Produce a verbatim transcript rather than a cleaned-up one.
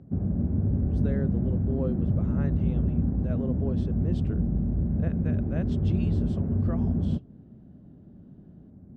was there, the little boy was behind him, and he, that little boy said, "Mister, that, that, that's Jesus on the cross."